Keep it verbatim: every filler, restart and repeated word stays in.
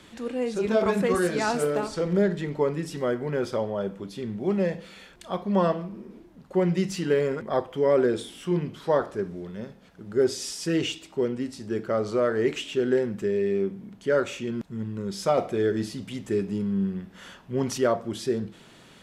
Durezi în profesia asta. Să, să mergi în condiții mai bune sau mai puțin bune. Acum, condițiile actuale sunt foarte bune. Găsești condiții de cazare excelente, chiar și în, în sate risipite din munții Apuseni.